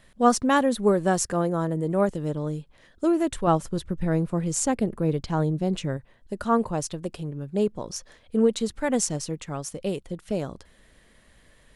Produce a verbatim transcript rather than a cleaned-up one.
Whilst matters were thus going on in the north of Italy, Louis the Twelfth was preparing for his second great Italian venture, the conquest of the Kingdom of Naples, in which his predecessor Charles the Eighth had failed.